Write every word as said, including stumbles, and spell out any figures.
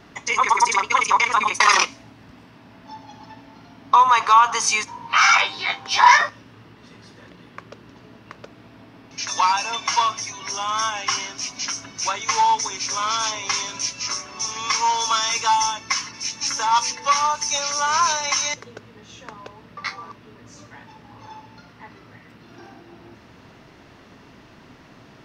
Oh my god, this use. Hey, you jerk! Why the fuck you lying? Why you always lying? Oh my god, stop fucking lying.